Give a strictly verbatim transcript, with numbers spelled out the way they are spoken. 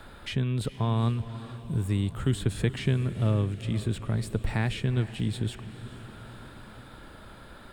On the crucifixion of Jesus Christ, the passion of Jesus Christ.